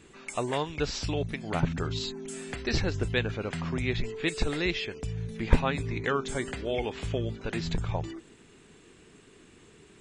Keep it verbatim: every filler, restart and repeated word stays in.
along the sloping rafters. This has the benefit of creating ventilation behind the airtight wall of foam that is to come.